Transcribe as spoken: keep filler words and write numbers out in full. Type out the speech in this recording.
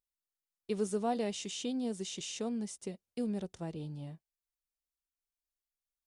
и вызывали ощущение защищенности и умиротворения.